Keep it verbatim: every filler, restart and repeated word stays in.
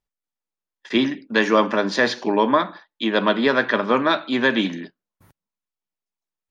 Fill de Joan Francesc Coloma i de Maria de Cardona i d'Erill.